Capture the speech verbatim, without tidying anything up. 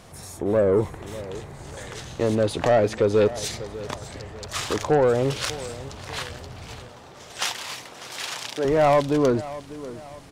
slow. And no surprise, because it's recording. So yeah, I'll do a